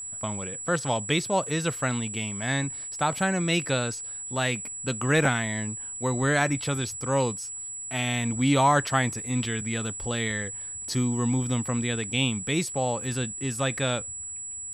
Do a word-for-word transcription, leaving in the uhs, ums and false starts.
fun with it. First of all, baseball is a friendly game, man. Stop trying to make us like the gridiron where we're at each other's throats and we are trying to injure the other player to remove them from the other game. Baseball is a is like a